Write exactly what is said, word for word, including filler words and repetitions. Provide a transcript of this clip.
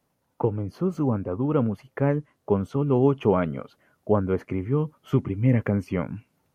Comenzó su andadura musical con sólo ocho años, cuando escribió su primera canción.